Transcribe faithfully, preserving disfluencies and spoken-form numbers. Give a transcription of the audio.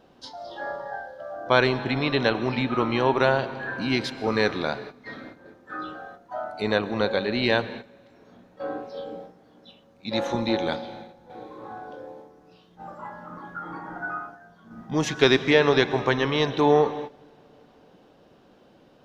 para imprimir en algún libro mi obra y exponerla en alguna galería y difundirla. Música de piano de acompañamiento